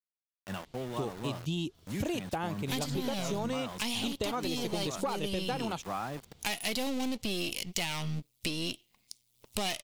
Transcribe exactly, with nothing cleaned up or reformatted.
e di fretta anche nell'applicazione il tema delle seconde squadre per dare una I, I don't want to be downbeat, but